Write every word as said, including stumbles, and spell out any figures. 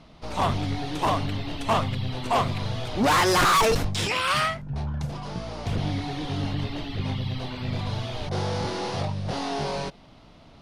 Punk, punk, punk, punk. ولايك